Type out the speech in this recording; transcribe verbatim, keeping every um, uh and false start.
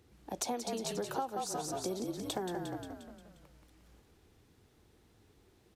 Attempting to recover some didn't return.